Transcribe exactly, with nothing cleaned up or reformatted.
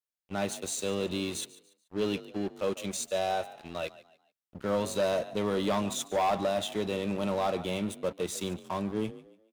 nice facilities, really cool coaching staff, and like girls that they were a young squad last year. They didn't win a lot of games, but they seemed hungry.